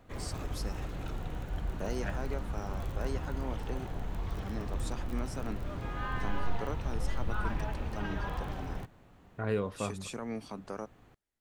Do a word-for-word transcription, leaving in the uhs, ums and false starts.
الصاحب ساحب في أي أ حاجة، ففي أي حاجة هو هتلاقي يعني لو صاحبي مثلًا بتاع مخدرات هيسحبك وأنت بتاع مخدرات معاه. أيوه مش فاهمك. تشربوا مخدرات.